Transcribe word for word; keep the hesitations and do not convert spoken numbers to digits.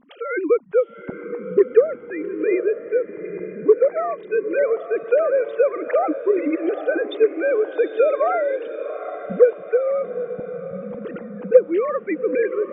But, uh, but Dorothy say that, uh, with the house that there was six out of seven concrete, and the Senate that there was six out of iron. But, uh, that we ought to be familiar with